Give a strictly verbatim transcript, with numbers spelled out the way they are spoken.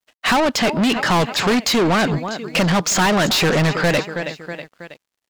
How a technique called three two one can help silence your inner critic.